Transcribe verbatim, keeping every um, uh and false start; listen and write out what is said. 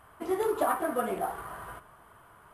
Charter बनेगा।